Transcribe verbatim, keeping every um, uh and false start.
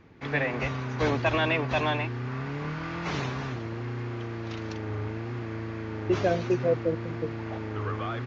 पे रहेंगे, कोई उतरना नहीं उतरना नहीं। ठीक है अंकित है।